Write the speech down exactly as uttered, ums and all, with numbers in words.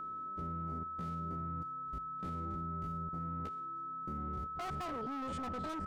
Powstał i już na początku